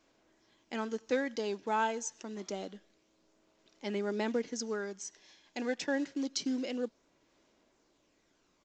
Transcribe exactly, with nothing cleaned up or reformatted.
and on the third day rise from the dead." And they remembered his words and returned from the tomb and reported